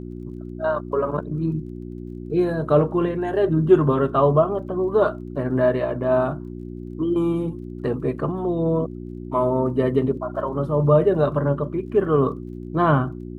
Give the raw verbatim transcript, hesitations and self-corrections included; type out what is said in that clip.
Nah, pulang lagi. Iya, kalau kulinernya jujur baru tahu banget aku gak. Kayak dari ada mie, tempe kemul, mau jajan di Pasar Wonosobo aja nggak pernah kepikir dulu. Nah,